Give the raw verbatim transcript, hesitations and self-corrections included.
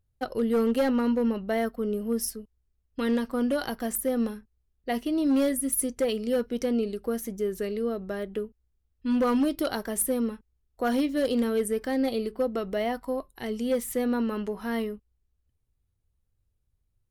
uliongea mambo mabaya kunihusu. Mwanakondoo akasema, lakini miezi sita iliyopita nilikuwa sijazaliwa bado. Mbwa mwitu akasema, kwa hivyo inawezekana ilikuwa baba yako aliyesema mambo hayo.